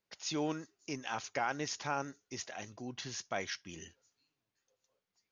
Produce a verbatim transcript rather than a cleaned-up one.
Die Aktion in Afghanistan ist ein gutes Beispiel.